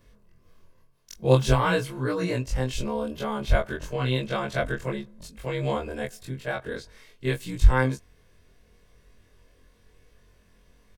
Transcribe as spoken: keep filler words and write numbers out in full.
Well, John is really intentional in John chapter twenty and John chapter twenty, twenty-one, the next two chapters. You have a few times